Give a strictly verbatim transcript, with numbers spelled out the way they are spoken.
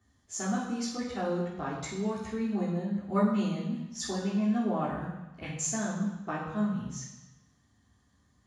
Some of these were towed by two or three women or men swimming in the water, and some by ponies.